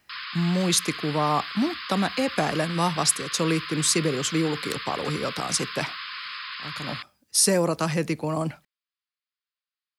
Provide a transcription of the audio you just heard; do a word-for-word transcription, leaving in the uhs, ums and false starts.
muistikuvaa, mutta mä epäilen vahvasti, että se on liittynyt Sibelius-viulukilpailuihin, jota on sitten alkanut seurata heti, kun on